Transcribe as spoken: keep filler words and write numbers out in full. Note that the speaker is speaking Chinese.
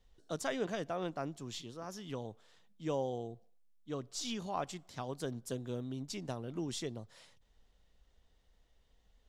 呃，蔡英文开始担任党主席的时候，他是有有有计划去调整整个民进党的路线哦。